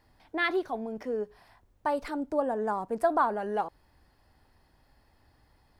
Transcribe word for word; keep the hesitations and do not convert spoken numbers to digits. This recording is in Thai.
หน้าที่ของมึงคือไปทำตัวหล่อๆเป็นเจ้าบ่าวหล่อๆ